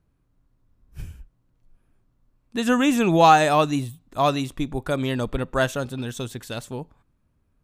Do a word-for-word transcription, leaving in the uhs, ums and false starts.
There's a reason why all these all these people come here and open up restaurants and they're so successful.